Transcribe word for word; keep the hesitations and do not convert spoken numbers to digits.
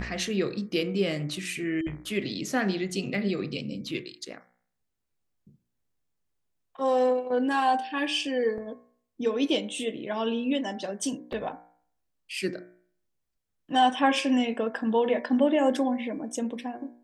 还是有一点点就是距离，算离着近，但是有一点点距离这样。呃，那它是有一点距离，然后离越南比较近，对吧？是的。那它是那个 Cambodia，Cambodia 的中文是什么？柬埔寨吗？